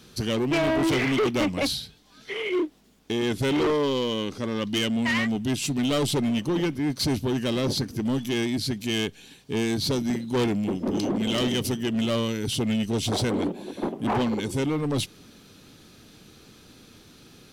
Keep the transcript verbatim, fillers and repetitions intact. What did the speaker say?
Σε χαρούμενοι που σε έχουμε κοντά μας. Ε, θέλω, Χαραλαμπία μου, να μου πεις, σου μιλάω σε ελληνικό γιατί ξέρεις πολύ καλά, σε εκτιμώ και είσαι και ε, σαν την κόρη μου που μιλάω, γι' αυτό και μιλάω στον ελληνικό σε σένα. Λοιπόν, ε, θέλω να μας